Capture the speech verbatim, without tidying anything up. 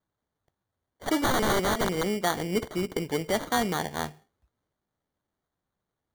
Zu seinen Lehrgängen war er Mitglied im Bund der Freimaurer.